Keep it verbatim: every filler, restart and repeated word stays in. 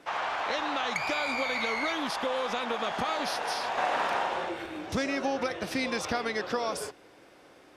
In they go, Willie le Roux scores under the posts. Plenty of All Black defenders coming across.